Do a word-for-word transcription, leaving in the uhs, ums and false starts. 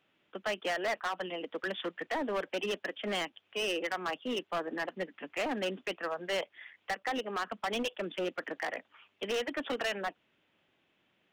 துப்பாக்கியால காவல் நிலையத்துக்குள்ள சுட்டுட்டு அது ஒரு பெரிய பிரச்சனைக்கு இடமாகி இப்போ அது நடந்துகிட்டு இருக்கு. அந்த இன்ஸ்பெக்டர் வந்து தற்காலிகமாக பணி நீக்கம் செய்யப்பட்டிருக்காரு. இது எதுக்கு சொல்றேன்னா,